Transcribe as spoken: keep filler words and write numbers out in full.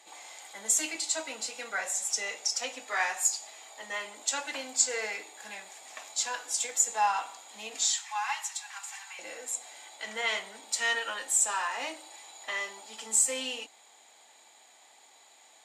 And the secret to chopping chicken breast is to, to take your breast and then chop it into kind of strips about an inch wide, so two and a half centimeters, and then turn it on its side, and you can see